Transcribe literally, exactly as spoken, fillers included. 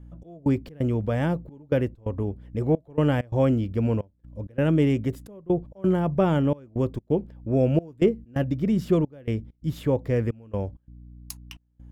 ũgwĩkĩra nyũmba yaku ũrugarĩ tondũ nĩgũkorwo na heho nyingĩ mũno. Ongerera mĩrĩngĩti tondũ ona mbaa no ĩgwe ũtukũ wa ũmũthĩ na digrii cia ũrugarĩ icoke thĩ mũno.